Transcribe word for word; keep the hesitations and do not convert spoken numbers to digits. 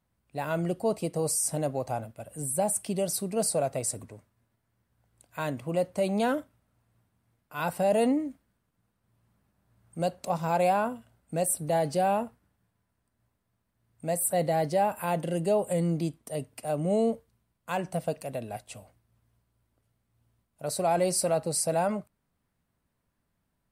ለአምልኮት የተወሰነ ቦታ ነበር እዛ እስኪደርሱ ድረስ ሶላት አይሰግዱም አንድ ሁለተኛ አፈርን መጣሃሪያ መጽዳጃ መጸዳጃ አድርገው እንዲጠቀሙ አልተፈቀደላቸው ረሱል አለይሂ ሰላቱ ወሰለም